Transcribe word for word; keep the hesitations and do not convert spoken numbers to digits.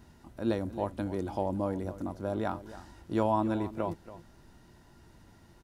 lejonparten vill ha möjligheten att välja. Jag och Anneli pratar